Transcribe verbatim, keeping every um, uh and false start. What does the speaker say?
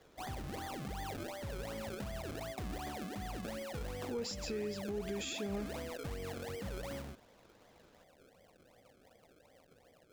Костя из будущего.